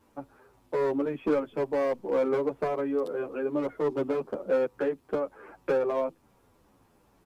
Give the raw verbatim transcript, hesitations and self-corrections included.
oo maleeshiyada al-shabaab looga saarayo ciidamada xoogga dalka qaybta labaad